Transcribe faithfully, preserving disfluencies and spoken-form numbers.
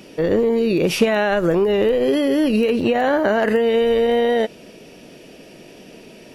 也下人也呀人。